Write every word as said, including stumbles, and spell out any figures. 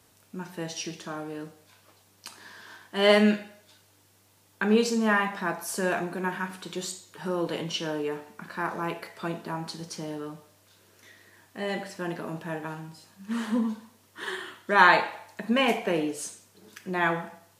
my first tutorial. Um, I'm using the iPad, so I'm going to have to just hold it and show you. I can't like point down to the table because um, I've only got one pair of hands. Right, I've made these. Now